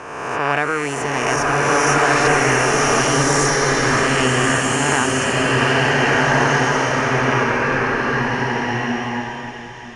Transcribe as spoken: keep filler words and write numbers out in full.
For whatever reason, I guess my whole selection